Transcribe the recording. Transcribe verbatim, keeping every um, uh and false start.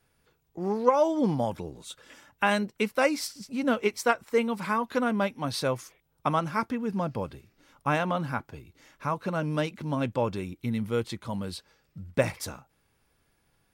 role models. And if they, you know, it's that thing of how can I make myself, I'm unhappy with my body. I am unhappy. How can I make my body, in inverted commas, better?